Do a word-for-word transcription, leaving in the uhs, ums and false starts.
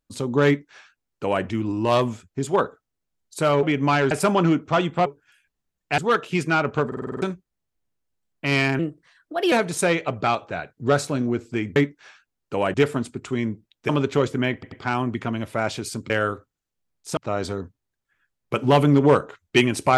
so great, though I do love his work. So we admire as someone who probably, probably at work, he's not a perfect person. And what do you have to say about that? Wrestling with the great, though I difference between some of the choice to make, Pound becoming a fascist sympathizer, but loving the work, being inspired.